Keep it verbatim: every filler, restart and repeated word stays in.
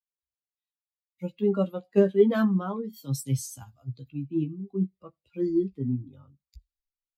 Rydw i'n gorfod gyrru'n aml wythnos nesaf, ond dydw i ddim yn gwybod pryd yn union.